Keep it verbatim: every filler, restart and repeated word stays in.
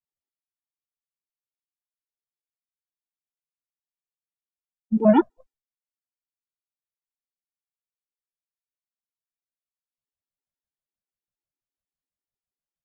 Bueno,